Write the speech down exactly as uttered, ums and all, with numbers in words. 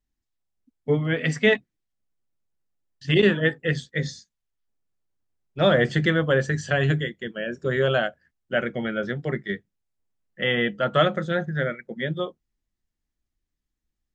Pues, es que sí, es, es, es- no, de hecho que me parece extraño que, que me hayas escogido la, la recomendación porque eh, a todas las personas que se la recomiendo,